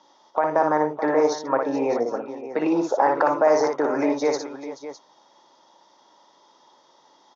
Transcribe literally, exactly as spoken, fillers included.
Fundamentalist materialism belief and compares it to religious